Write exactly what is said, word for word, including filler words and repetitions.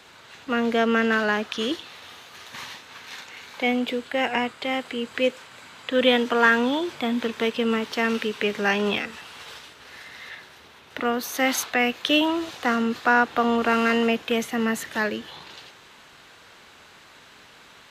mangga mana lagi, dan juga ada bibit durian pelangi dan berbagai macam bibit lainnya. Proses packing tanpa pengurangan media sama sekali.